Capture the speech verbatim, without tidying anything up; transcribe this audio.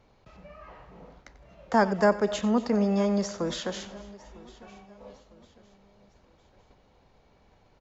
Тогда почему ты меня не слышишь?